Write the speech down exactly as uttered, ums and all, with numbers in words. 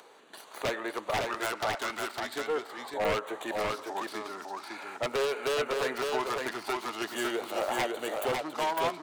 slightly them back, them back down to three seater, or to keep it as a four seater. And they're, they're the things that goes into the review and have to make a judgment call on.